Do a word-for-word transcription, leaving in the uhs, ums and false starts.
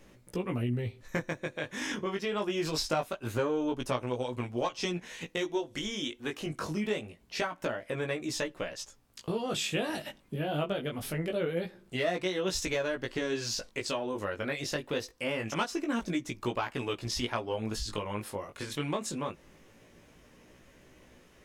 Don't remind me. We'll be doing all the usual stuff, though. We'll be talking about what we've been watching. It will be the concluding chapter in the nineties Side Quest. Oh, shit. Yeah, I better get my finger out, eh? Yeah, get your list together because it's all over. The nineties Side Quest ends. I'm actually going to have to need to go back and look and see how long this has gone on for, because it's been months and months.